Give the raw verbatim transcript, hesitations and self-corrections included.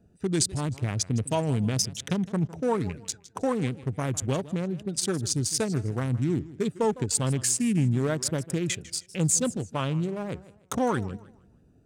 For this podcast and the following message come from Corient. Corient provides wealth management services centered around you. They focus on exceeding your expectations and simplifying your life. Corient.